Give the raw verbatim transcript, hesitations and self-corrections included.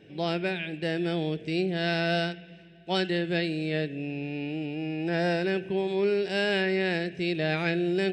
بعد موتها قد بينا لكم الآيات لعلكم